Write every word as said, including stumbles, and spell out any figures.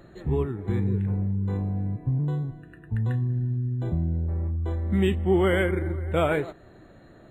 volver. Mi puerta es